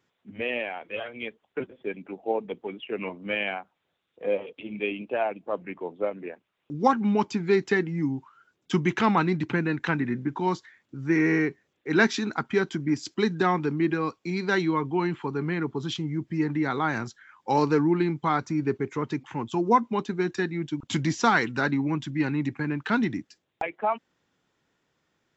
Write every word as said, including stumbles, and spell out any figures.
mayor, the youngest person to hold the position of mayor uh, in the entire Republic of Zambia. What motivated you to become an independent candidate? Because the election appeared to be split down the middle. Either you are going for the main opposition U P N D alliance or the ruling party, the Patriotic Front. So what motivated you to, to decide that you want to be an independent candidate? I come